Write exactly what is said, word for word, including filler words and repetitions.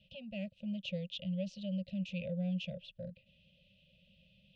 came back from the church and rested on the country around Sharpsburg.